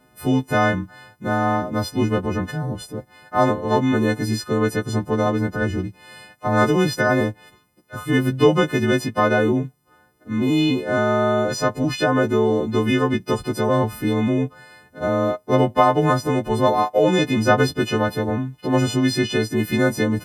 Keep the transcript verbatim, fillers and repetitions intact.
full time na, na službe v Božom kráľovstve. Áno, robíme nejaké ziskové veci, ako som povedal, aby sme prežili. A na druhej strane, v dobe, keď veci padajú, my uh, sa púšťame do, do výroby tohto celého filmu, uh, lebo Pán Boh nás tomu pozval a On je tým zabezpečovateľom. To môže súvisieť ešte aj s tými financiami,